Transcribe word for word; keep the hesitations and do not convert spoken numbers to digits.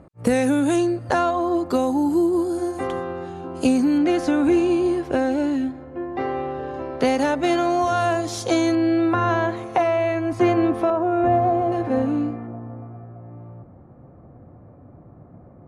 There ain't no gold in this river that I've been washing my hands in forever.